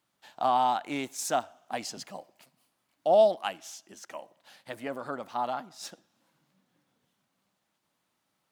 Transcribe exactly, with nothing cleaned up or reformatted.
Uh, it's uh, ice is cold. All ice is cold. Have you ever heard of hot ice?